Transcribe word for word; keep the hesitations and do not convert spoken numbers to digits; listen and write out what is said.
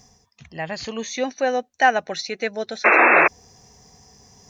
La resolución fue adoptada por siete votos a favor.